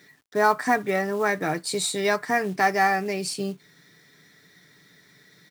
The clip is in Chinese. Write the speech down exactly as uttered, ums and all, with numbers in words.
不要看别人的外表，其实要看大家的内心。